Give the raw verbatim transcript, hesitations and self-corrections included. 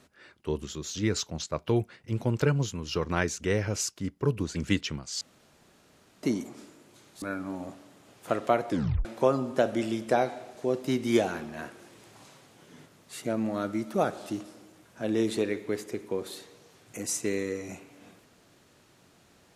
Todos os dias, constatou, encontramos nos jornais guerras que produzem vítimas. Sembrano far parte da contabilità quotidiana. Siamo abituati a leggere queste cose e se